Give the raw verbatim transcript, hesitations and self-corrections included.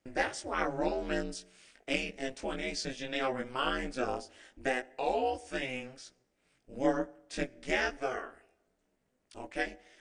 That's why Romans eight and twenty-eight, Sister Janelle, reminds us that all things work together. Okay?